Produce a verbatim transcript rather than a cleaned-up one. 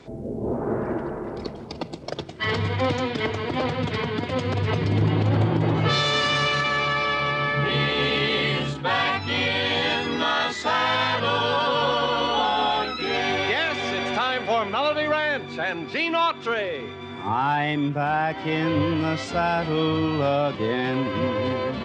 He's back in the saddle again. Yes, it's time for Melody Ranch and Gene Autry. I'm back in the saddle again.